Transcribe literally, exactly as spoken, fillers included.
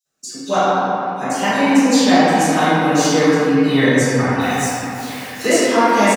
Well, a tech parenting strategies I want to share with you here in this podcast. This podcast